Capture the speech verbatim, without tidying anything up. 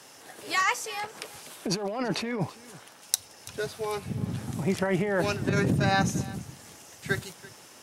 Yeah, I see him. Is there one or two? Just one. Well, he's right here. One very fast, tricky.